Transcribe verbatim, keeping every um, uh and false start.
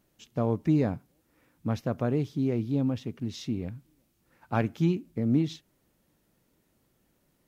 στα οποία μας τα παρέχει η Αγία μας Εκκλησία, αρκεί εμείς